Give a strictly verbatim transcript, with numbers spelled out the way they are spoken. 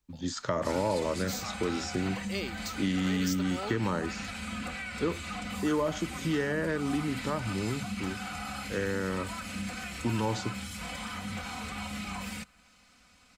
de escarola, né? Essas coisas assim. E que mais? Eu, eu acho que é limitar muito é, o nosso